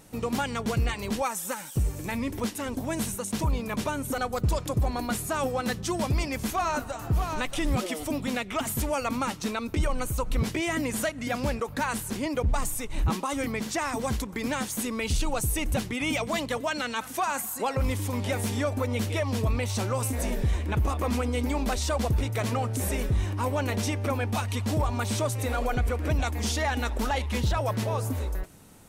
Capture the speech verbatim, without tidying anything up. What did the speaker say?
ndo maana wananiwaza na nipo tangu enzi za stoni na banza na watoto kwa mama zao wanajua mini father na kinywa kifungwi na glasi wala maji na mbio na sokimbia ni zaidi ya mwendo kasi hindo basi ambayo imejaa watu binafsi imeishiwa sita biria wenge wana nafasi walo nifungia vio kwenye game wamesha losti na papa mwenye nyumba show wapiga notisi hawana jipe wamebaki kuwa mashosti na wanavyopenda kushare na kulike insha wa posti